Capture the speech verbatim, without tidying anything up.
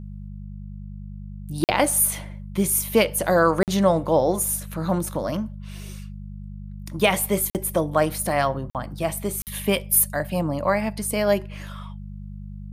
Yes, this fits our original goals for homeschooling. Yes, this fits the lifestyle we want. Yes, this fits our family. Or I have to say, like,